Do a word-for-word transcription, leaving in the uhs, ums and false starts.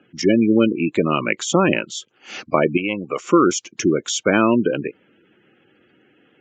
genuine economic science by being the first to expound and